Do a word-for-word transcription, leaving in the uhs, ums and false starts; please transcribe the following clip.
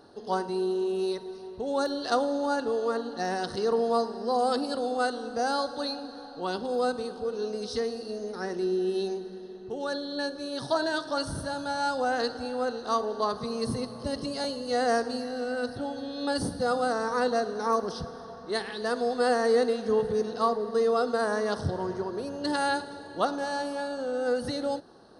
قدير هو الأول والآخر والظاهر والباطن وهو بكل شيء عليم هو الذي خلق السماوات والأرض في ستة أيام ثم استوى على العرش يعلم ما يلج في الأرض وما يخرج منها وما ينزل